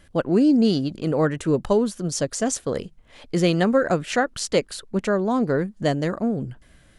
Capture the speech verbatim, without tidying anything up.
What we need in order to oppose them successfully is a number of sharp sticks which are longer than their own.